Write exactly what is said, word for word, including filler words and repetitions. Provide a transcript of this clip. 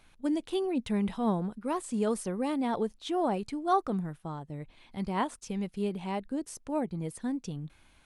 When the king returned home, Graciosa ran out with joy to welcome her father and asked him if he had had good sport in his hunting.